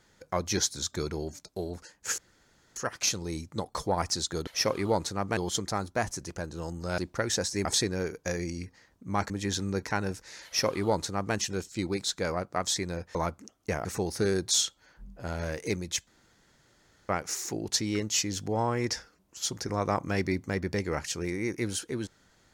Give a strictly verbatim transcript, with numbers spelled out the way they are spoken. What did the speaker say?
are just as good or or fractionally not quite as good shot you want, and I or sometimes better depending on uh, the process. I've seen a, a micro images and the kind of shot you want, and I mentioned a few weeks ago I, I've seen a like yeah a four thirds uh, image about forty inches wide, something like that, maybe maybe bigger actually. It, it was it was